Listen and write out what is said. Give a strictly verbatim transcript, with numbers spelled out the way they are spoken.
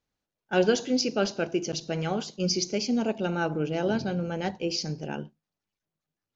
Els dos principals partits espanyols insisteixen a reclamar a Brussel·les l'anomenat eix central.